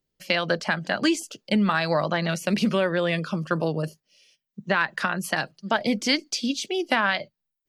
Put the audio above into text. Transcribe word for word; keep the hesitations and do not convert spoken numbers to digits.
failed attempt, at least in my world. I know some people are really uncomfortable with that concept, but it did teach me that